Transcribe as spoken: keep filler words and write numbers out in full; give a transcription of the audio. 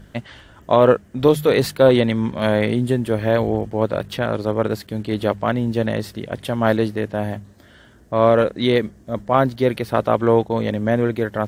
और दोस्तों इसका यानी इंजन जो है वो बहुत अच्छा और ज़बरदस्त, क्योंकि जापानी इंजन है इसलिए अच्छा माइलेज देता है। और ये पांच गियर के साथ आप लोगों को यानी मैनुअल गियर